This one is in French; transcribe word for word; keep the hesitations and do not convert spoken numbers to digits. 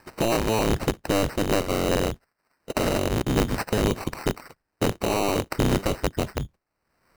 Avant, il faut pas, c'est-à-dire, euh, euh, il existait le truc, c'est pas, c'est pas fait café.